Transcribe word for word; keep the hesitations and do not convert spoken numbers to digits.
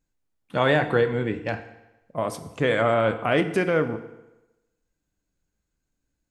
Oh yeah, great movie. Yeah. Awesome. Okay, uh, I did a